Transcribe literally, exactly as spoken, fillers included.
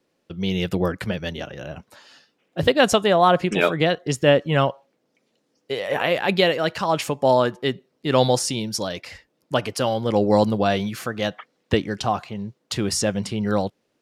the meaning of the word commitment, yada, yada. I think that's something a lot of people yep. forget is that, you know, I, I get it. Like college football, it, it, it almost seems like, like its own little world in the way. And you forget that you're talking to a seventeen year old